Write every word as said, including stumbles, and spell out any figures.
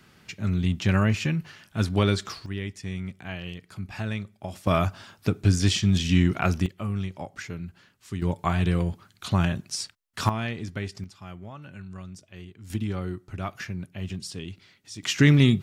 and lead generation, as well as creating a compelling offer that positions you as the only option for your ideal clients. Kai is based in Taiwan and runs a video production agency. He's extremely